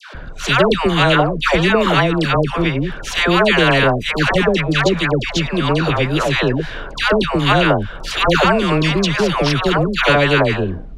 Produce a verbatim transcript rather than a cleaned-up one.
सारा तुम्हाला पहिल्या महायुद्धापूर्वी सेवा देणाऱ्या एखाद्या दिग्गज व्यक्तीची नोंद हवी असेल तर तुम्हाला स्वतः नोंदींचे संशोधन करावे लागेल.